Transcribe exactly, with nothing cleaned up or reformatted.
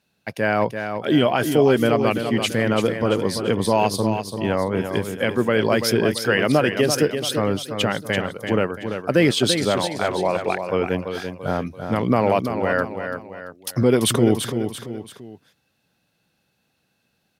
Out. out. You know, I fully admit I'm not a huge fan of it, but it was it was awesome. You know, if, if everybody likes it, it's great. I'm not against it. I'm just not a giant fan of it. Whatever. I think it's just because I don't have a lot of black clothing. Um, not not a lot to wear. But it was cool. It was cool. It was cool.